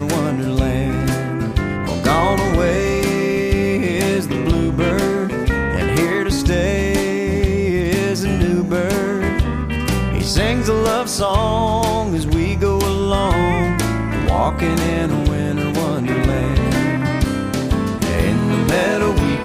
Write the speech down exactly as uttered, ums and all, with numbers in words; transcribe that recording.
Wonderland. Well, gone away is the bluebird, and here to stay is a new bird. He sings a love song as we go along, walking in a winter wonderland. In the meadow we